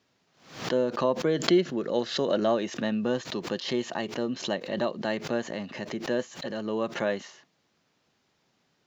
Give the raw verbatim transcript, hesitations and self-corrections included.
The cooperative would also allow its members to purchase items like adult diapers and catheters at a lower price.